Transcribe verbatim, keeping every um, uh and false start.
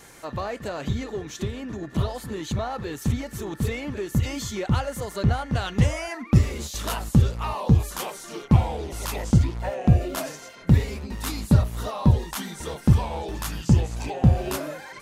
Weiter hier rumstehen, du brauchst nicht mal bis vier zu zählen, bis ich hier alles auseinander nehm. Ich raste aus, raste aus, raste aus, wegen dieser Frau, dieser Frau, dieser Frau.